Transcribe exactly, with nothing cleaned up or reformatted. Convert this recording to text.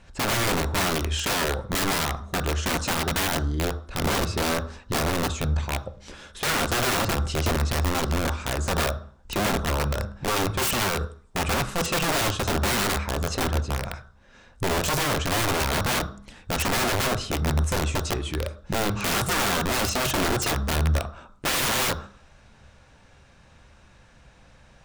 在外面的话也受妈妈或者受其他的大姨他们一些言论的熏陶。所以我在这里想提醒一下现在已经有孩子的听众朋友们，嗯，就是我觉得夫妻这件事情不要把孩子牵扯进来，你们之间有什么样的矛盾，有什么样的问题，你们自己去解决。嗯，孩子的内心是很简单的。